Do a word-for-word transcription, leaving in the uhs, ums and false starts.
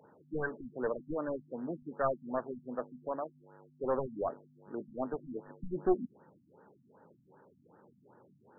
con celebraciones, con música, con más de doscientas personas, pero da igual. Lo importante es el espíritu